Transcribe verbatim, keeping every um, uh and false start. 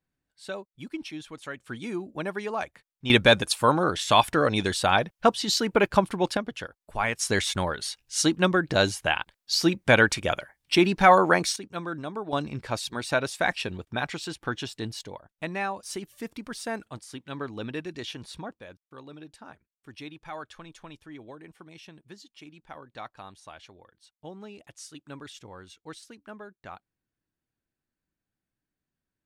So you can choose what's right for you whenever you like. Need a bed that's firmer or softer on either side? Helps you sleep at a comfortable temperature. Quiets their snores. Sleep Number does that. Sleep better together. J D Power ranks Sleep Number number one in customer satisfaction with mattresses purchased in-store. And now, save fifty percent on Sleep Number limited edition smart beds for a limited time. For J D Power twenty twenty-three award information, visit j d power dot com slash awards. Only at Sleep Number stores or sleep number dot com.